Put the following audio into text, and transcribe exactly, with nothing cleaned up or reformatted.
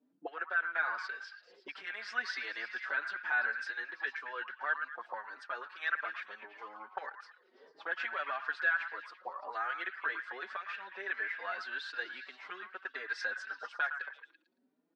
But what about analysis? You can't easily see any of the trends or patterns in individual or department performance by looking at a bunch of individual reports. Spreadsheet Web offers dashboard support, allowing you to create fully functional data visualizers so that you can truly put the data sets into perspective.